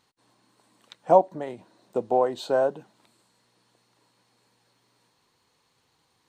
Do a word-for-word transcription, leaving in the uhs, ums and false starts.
"Help me," the boy said.